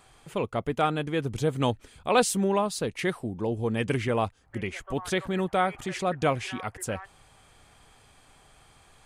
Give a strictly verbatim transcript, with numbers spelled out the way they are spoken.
Trefil kapitán Nedvěd břevno, ale smůla se Čechů dlouho nedržela, když po třech minutách přišla další akce.